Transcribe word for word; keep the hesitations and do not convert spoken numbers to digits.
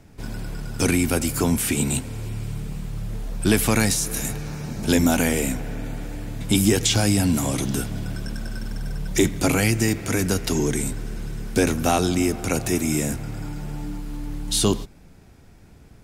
priva di confini. Le foreste, le maree, i ghiacciai a nord, e prede e predatori per valli e praterie, sotto